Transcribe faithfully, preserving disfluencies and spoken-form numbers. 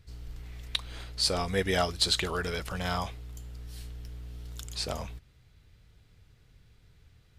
So maybe I'll just get rid of it for now. So